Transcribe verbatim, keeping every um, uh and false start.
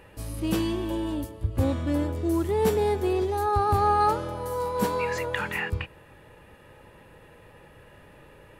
music dot hack